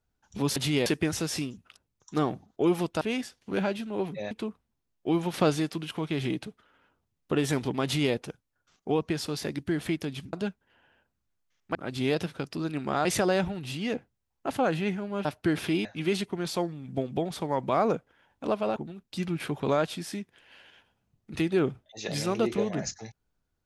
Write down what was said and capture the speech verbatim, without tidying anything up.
Você, você pensa assim, não, ou eu vou estar vez, vou errar de novo, É. ou eu vou fazer tudo de qualquer jeito. Por exemplo, uma dieta. Ou a pessoa segue perfeita de nada, a dieta fica tudo animada. Mas se ela erra um dia, ela fala, já errei uma perfeita. Em vez de comer só um bombom, só uma bala, ela vai lá com um quilo de chocolate e se. Entendeu? Já nem Desanda liga tudo. mais, né?